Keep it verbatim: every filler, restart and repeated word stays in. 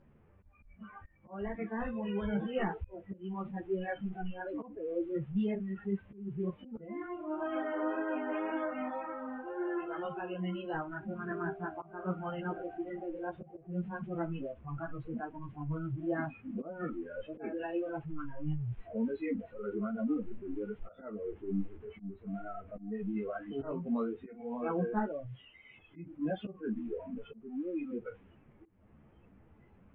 Hola, ¿qué tal? Muy buenos días. Pues seguimos aquí en la sintonía de COPE. Hoy es viernes seis de octubre. Damos la bienvenida una semana más a Juan Carlos Moreno, presidente de la Asociación Sancho Ramírez. Juan Carlos, ¿qué tal? ¿Cómo estás? Buenos días. Buenos días. ¿Qué tal la ha ido la semana? Bien. Hombre, sí, empezó la semana, bueno, desde el viernes pasado. Es un fin de semana tan medievalizado, sí, como decíamos. ¿Te ha gustado? Sí, me ha sorprendido. Me ha sorprendido y me parece.